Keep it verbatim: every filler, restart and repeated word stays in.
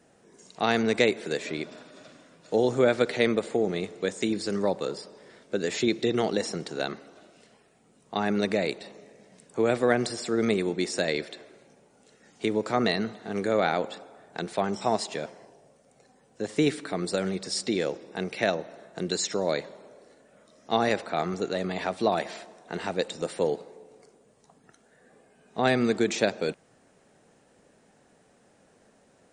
I am the gate for the sheep. All who ever came before me were thieves and robbers, but the sheep did not listen to them. I am the gate. Whoever enters through me will be saved. He will come in and go out and find pasture. The thief comes only to steal and kill and destroy. I have come that they may have life and have it to the full. I am the good shepherd.